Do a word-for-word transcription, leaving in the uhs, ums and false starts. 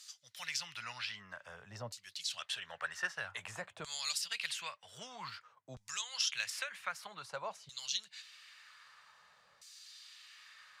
On prend l'exemple de l'angine. Euh, les antibiotiques sont absolument pas nécessaires. Exactement. Alors c'est vrai qu'elle soit rouge ou blanche, la seule façon de savoir si une angine